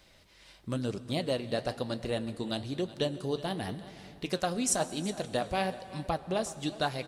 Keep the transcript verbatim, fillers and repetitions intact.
Menurutnya, dari data Kementerian Lingkungan Hidup dan Kehutanan, diketahui saat ini terdapat empat belas juta hektar